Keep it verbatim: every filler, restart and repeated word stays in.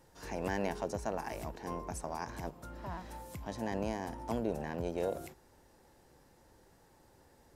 ไขมันเนี่ยเขาจะสลายออกทางปัสสาวะครับเพราะฉะนั้นเนี่ยต้องดื่มน้ำเยอะๆ